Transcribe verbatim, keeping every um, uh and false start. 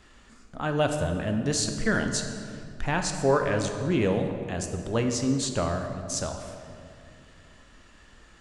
I left them, and this appearance passed for as real as the blazing star itself.